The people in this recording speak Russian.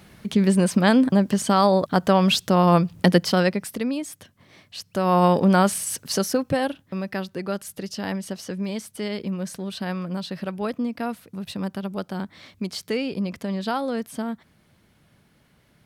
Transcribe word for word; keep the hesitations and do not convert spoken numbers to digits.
Бизнесмен написал о том, что этот человек экстремист, что у нас все супер, мы каждый год встречаемся все вместе, и мы слушаем наших работников. В общем, это работа мечты, и никто не жалуется.